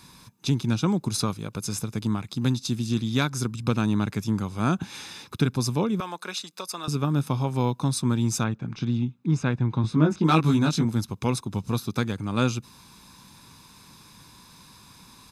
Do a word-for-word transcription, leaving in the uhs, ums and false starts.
Dzięki naszemu kursowi A P C Strategii Marki będziecie wiedzieli, jak zrobić badanie marketingowe, które pozwoli wam określić to, co nazywamy fachowo consumer insightem, czyli insightem konsumenckim, albo inaczej mówiąc po polsku, po prostu tak jak należy.